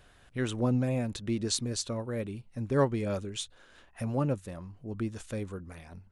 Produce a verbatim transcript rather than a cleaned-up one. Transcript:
Here's one man to be dismissed already, and there'll be others, and one of them will be the favored man.